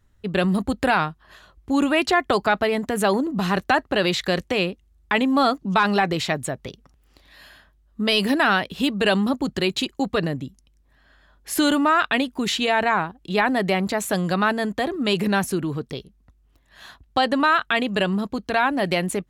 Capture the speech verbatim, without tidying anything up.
ब्रह्मपुत्रा पूर्वेच्या टोकापर्यंत जाऊन भारतात प्रवेश करते आणि मग बांगलादेशात जाते. मेघना ही ब्रह्मपुत्रेची उपनदी. सुरमा आणि कुशियारा या नद्यांच्या संगमानंतर मेघना सुरू होते. पद्मा आणि ब्रह्मपुत्रा नद्यांचे